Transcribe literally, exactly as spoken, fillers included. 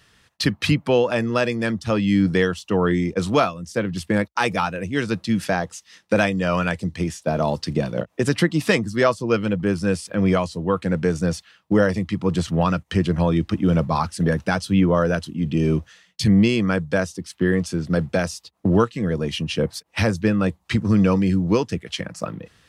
to people and letting them tell you their story as well, instead of just being like, I got it. Here's the two facts that I know and I can paste that all together. It's a tricky thing because we also live in a business and we also work in a business where I think people just want to pigeonhole you, put you in a box and be like, that's who you are, that's what you do. To me, my best experiences, my best working relationships has been like people who know me who will take a chance on me.